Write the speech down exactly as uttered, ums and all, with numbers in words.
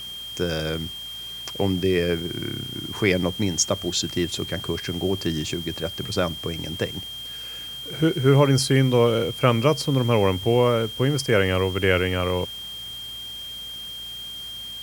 eh, om det sker något minsta positivt så kan kursen gå tio, tjugo, trettio procent på ingenting. Hur, hur har din syn då förändrats under de här åren på, på investeringar och värderingar och